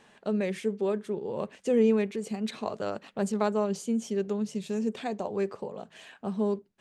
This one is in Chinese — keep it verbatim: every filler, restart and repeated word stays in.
呃美食博主，就是因为之前炒的乱七八糟的新奇的东西实在是太倒胃口了，然后